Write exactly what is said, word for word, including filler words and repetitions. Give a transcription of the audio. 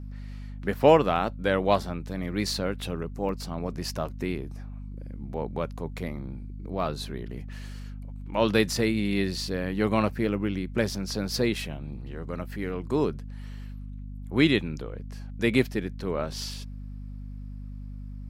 Before that, there wasn't any research or reports on what this stuff did, what, what cocaine was really. All they'd say is, uh, you're going to feel a really pleasant sensation, you're going to feel good. We didn't do it. They gifted it to us.